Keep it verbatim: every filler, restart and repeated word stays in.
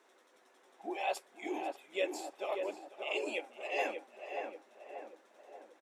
Who asked you to get stuck with any of them?